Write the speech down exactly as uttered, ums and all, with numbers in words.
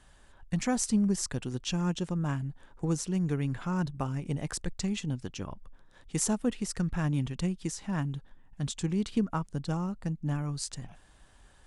Entrusting Whisker to the charge of a man who was lingering hard by in expectation of the job, he suffered his companion to take his hand and to lead him up the dark and narrow stair.